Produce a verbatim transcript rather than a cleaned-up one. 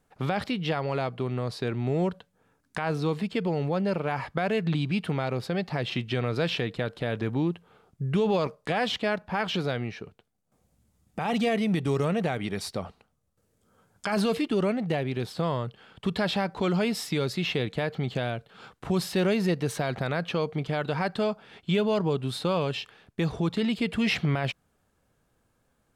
وقتی جمال عبدالناصر مرد، قذافی که به عنوان رهبر لیبی تو مراسم تشییع جنازه شرکت کرده بود، دو بار غش کرد، پخش زمین شد. برگردیم به دوران دبیرستان. قذافی دوران دبیرستان تو تشکل‌های سیاسی شرکت می‌کرد، پوسترهای ضد سلطنت چاپ می‌کرد و حتی یه بار با دوستاش به هتلی که توش مش